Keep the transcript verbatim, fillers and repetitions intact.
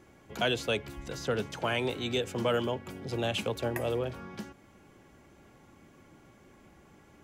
I just like the sort of twang that you get from buttermilk. It's a Nashville term, by the way.